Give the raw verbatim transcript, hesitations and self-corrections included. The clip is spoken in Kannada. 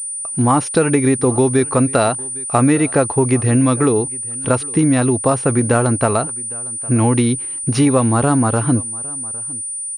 ಮಾಸ್ಟರ್ ಡಿಗ್ರಿ ತಗೋಬೇಕಂತ ಅಮೆರಿಕಾಗ್ ಹೋಗಿದ್ ಹೆಣ್ಮಗಳು ರಸ್ತಿ ಮ್ಯಾಲ ಉಪವಾಸ ಬಿದ್ದಾಳಂತಲ್ಲ, ನೋಡಿ ಜೀವ ಮರ ಮರ ಹಂತ.